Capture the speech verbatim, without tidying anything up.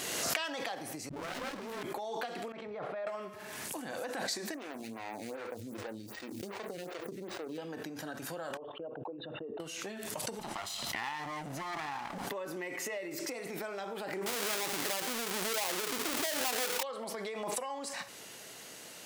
Κάνε κάτι στη σειρά. Κάτι που είναι και ενδιαφέρον. Ωραία, εντάξει, δεν είναι μόνο η καλύψη. Έχω τώρα και αυτή την ιστορία με την θανατηφόρα αρρώστια που κόλλησα φέτος. Ε, αυτό που θα φας. Άρα, Τζόρα. Πώς με ξέρεις, ξέρεις τι θέλω να ακούς ακριβώς για να την κρατήσω τη δουλειά. Γιατί τι θέλει να δει ο κόσμος στο Game of Thrones.